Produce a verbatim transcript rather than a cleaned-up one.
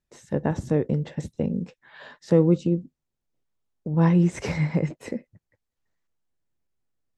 So that's so interesting. So would you, why are you scared?